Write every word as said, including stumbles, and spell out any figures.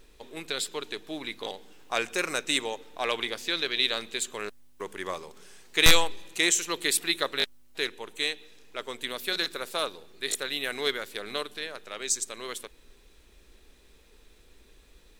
un transporte público alternativo a la obligación de venir antes con el vehículo privado. Creo que eso es lo que explica plenamente el por qué la continuación del trazado de esta línea nueve hacia el norte, a través de esta nueva estación